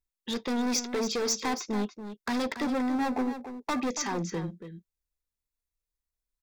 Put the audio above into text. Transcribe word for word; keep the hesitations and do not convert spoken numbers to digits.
że ten list będzie ostatni, ale gdybym mógł, obiecałbym.